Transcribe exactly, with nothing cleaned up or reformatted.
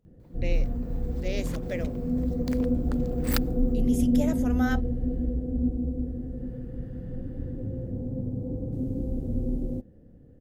de, de eso, pero... Y ni siquiera formaba...